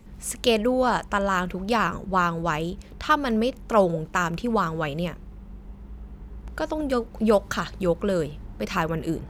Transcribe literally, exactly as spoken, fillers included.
สเกดูลตารางทุกอย่างวางไว้ถ้ามันไม่ตรงตามที่วางไว้เนี่ยก็ต้องยกยกค่ะยกเลยไปถ่ายวันอื่น